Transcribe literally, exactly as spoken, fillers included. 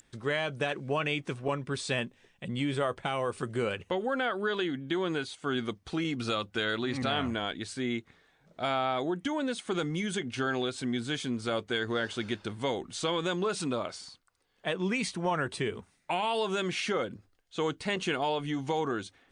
grab that one-eighth of one percent and use our power for good. But we're not really doing this for the plebes out there. At least no. I'm not. You see, uh, we're doing this for the music journalists and musicians out there who actually get to vote. Some of them listen to us. At least one or two. All of them should. So attention, all of you voters.